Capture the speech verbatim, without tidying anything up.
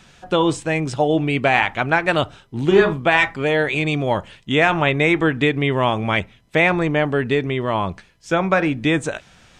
those things hold me back. I'm not going to live yeah. back there anymore. Yeah, my neighbor did me wrong. My family member did me wrong. Somebody did...